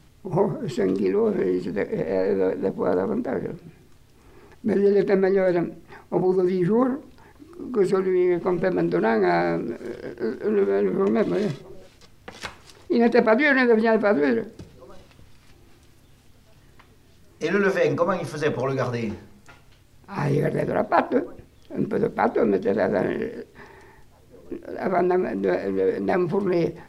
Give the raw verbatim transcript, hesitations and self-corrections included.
o cent quilos i de, de, de poder avantatge. M'havia també allò era o Buda di Jur, que se li complementonant a una forma. I non te padrone, non devient padrone. Et le levain, comment il faisait pour le garder? Ah, il gardait de la pâte, un peu de pâte, on mettait là dans, avant d'enfourner